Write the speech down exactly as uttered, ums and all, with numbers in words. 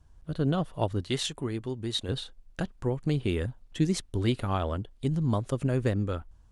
But enough of the disagreeable business that brought me here to this bleak island in the month of November.